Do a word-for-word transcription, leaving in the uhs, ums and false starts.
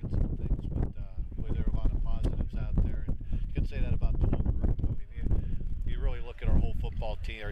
some things, but uh, boy, there are a lot of positives out there. And you can say that about the whole group. I mean, you, you really look at our whole football team.